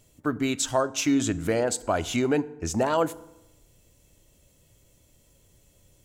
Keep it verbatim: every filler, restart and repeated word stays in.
Beats Heart Chews Advanced by Human is now in